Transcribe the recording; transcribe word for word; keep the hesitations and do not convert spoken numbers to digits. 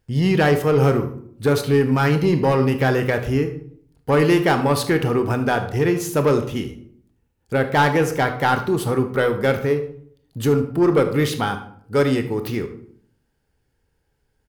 यी राइफलहरू, जसले माइनी बल निकालेका थिए, पहिलेका मस्केटहरूभन्दा धेरै सबल थिए र कागजका कारतुसहरू प्रयोग गर्थे जुन पूर्व ग्रिसमा गरिएको थियो।